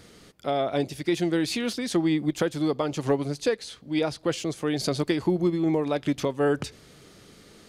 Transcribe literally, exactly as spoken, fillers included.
uh, identification very seriously. So we, we try to do a bunch of robustness checks. We ask questions, for instance, OK, who will be more likely to avert